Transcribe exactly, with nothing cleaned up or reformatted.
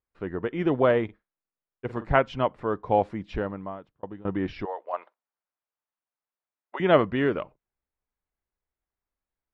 figure. But either way, if we're catching up for a coffee, Chairman Ma, it's probably going to be a short one. We can have a beer, though.